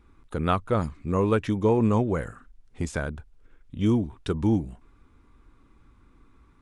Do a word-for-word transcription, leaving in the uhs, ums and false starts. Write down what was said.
"Kanaka no let you go nowhere," he said. "You taboo."